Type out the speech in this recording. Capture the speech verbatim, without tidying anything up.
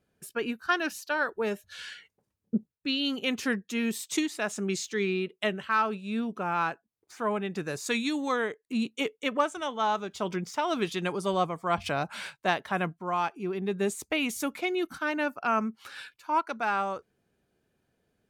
But you kind of start with being introduced to Sesame Street and how you got thrown into this. So you were, it, it wasn't a love of children's television. It was a love of Russia that kind of brought you into this space. So can you kind of um, talk about